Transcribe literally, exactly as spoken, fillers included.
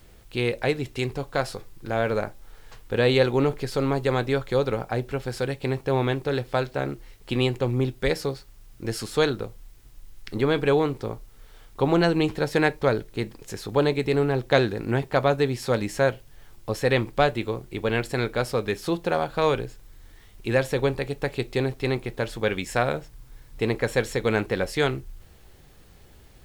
que hay distintos casos, la verdad, pero hay algunos que son más llamativos que otros. Hay profesores que en este momento les faltan quinientos mil pesos de su sueldo. Yo me pregunto, ¿cómo una administración actual, que se supone que tiene un alcalde, no es capaz de visualizar o ser empático y ponerse en el caso de sus trabajadores y darse cuenta que estas gestiones tienen que estar supervisadas, tienen que hacerse con antelación?